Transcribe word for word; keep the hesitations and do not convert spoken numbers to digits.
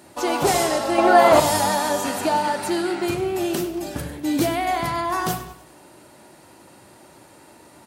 Take anything less, it's got to be.